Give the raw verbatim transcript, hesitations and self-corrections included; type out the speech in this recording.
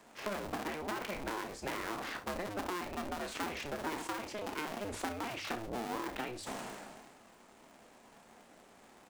Well, they recognise now within the Biden administration that they're fighting an information war against